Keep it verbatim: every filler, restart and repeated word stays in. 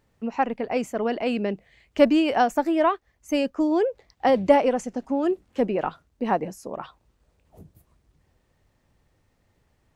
المحرك الأيسر والأيمن كبيرة صغيرة سيكون الدائرة ستكون كبيرة بهذه الصورة.